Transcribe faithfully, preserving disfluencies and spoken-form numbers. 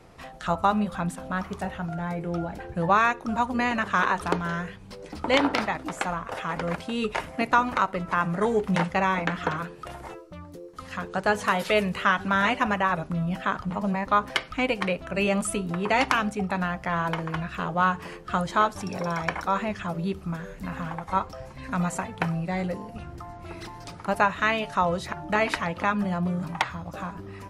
เขาก็มีความสามารถที่จะทำได้ด้วยหรือว่าคุณพ่อคุณแม่นะคะอาจจะมาเล่นเป็นแบบอิสระค่ะโดยที่ไม่ต้องเอาเป็นตามรูปนี้ก็ได้นะคะค่ะก็จะใช้เป็นถาดไม้ธรรมดาแบบนี้ค่ะคุณพ่อคุณแม่ก็ให้เด็กๆเรียงสีได้ตามจินตนาการเลยนะคะว่าเขาชอบสีอะไรก็ให้เขาหยิบมานะคะแล้วก็เอามาใส่ตรงนี้ได้เลยก็จะให้เขาได้ใช้กล้ามเนื้อมือของเขาค่ะ